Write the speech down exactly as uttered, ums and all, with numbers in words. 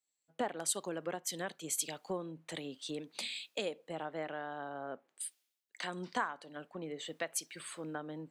per la sua collaborazione artistica con Tricky e per aver cantato in alcuni dei suoi pezzi più fondamentali